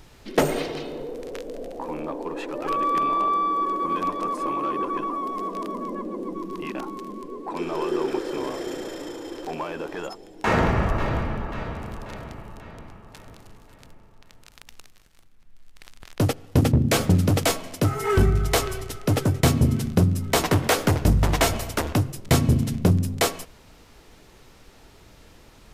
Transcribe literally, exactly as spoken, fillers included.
こんな殺し方ができるのは腕の立つ侍だけだ。いや、こんな技を持つのはお前だけだ。